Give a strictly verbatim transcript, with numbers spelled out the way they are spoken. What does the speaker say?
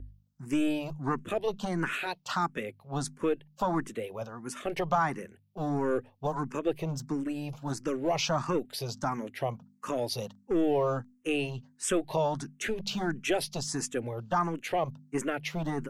the Republican hot topic was put forward today, whether it was Hunter Biden or what Republicans believe was the Russia hoax, as Donald Trump calls it, or a so-called two-tier justice system where Donald Trump is not treated